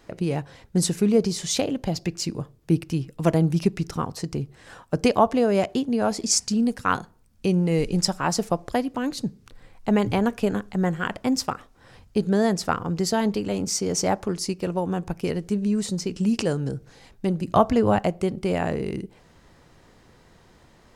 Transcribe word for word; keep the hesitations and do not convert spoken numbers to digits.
vi er. Men selvfølgelig er de sociale perspektiver vigtige, og hvordan vi kan bidrage til det. Og det oplever jeg egentlig også i stigende grad en uh, interesse for bredt i branchen. At man anerkender, at man har et ansvar. Et medansvar. Om det så er en del af ens C S R-politik, eller hvor man parkerer det, det er vi jo sådan set ligeglade med. Men vi oplever, at den der... Øh,